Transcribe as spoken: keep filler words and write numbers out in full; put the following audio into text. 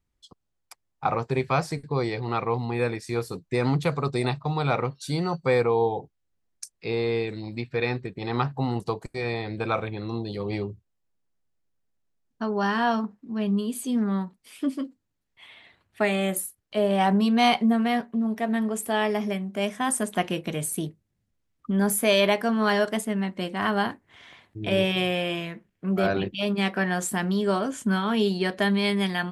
Arroz trifásico y es un arroz muy delicioso. Tiene mucha proteína, es como el arroz chino, pero eh, diferente. Tiene más como un toque de, de la región donde yo vivo. Oh, wow, buenísimo. Pues eh, a mí me, no me, nunca me han gustado las lentejas hasta que crecí. No sé, era como algo que se me pegaba Mm, eh, de vale. pequeña con los amigos, ¿no? Y yo también en la